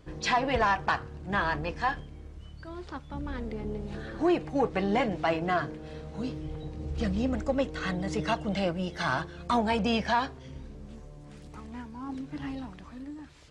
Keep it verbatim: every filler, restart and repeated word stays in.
ใช้เวลาตัดนานไหมคะก็สักประมาณเดือนหนึ่งค่ะหุ้ยพูดเป็นเล่นไปนะหุ้ยอย่างนี้มันก็ไม่ทันนะสิคะคุณเทวีขาเอาไงดีคะเอาหน้าม่อมไม่เป็นไรหรอกเดี๋ยวค่อยเลือก